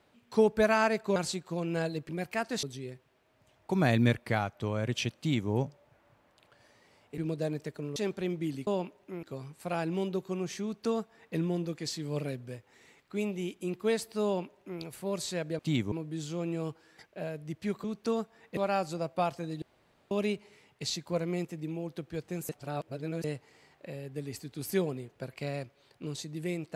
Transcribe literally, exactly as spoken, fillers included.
cooperare e coordinarsi con le mercato e tecnologie. Com'è il mercato? È ricettivo? Le più moderne tecnologie, sempre in bilico fra il mondo conosciuto e il mondo che si vorrebbe. Quindi in questo forse abbiamo bisogno eh, di più e coraggio da parte degli operatori e sicuramente di molto più attenzione tra le eh, delle istituzioni, perché non si diventa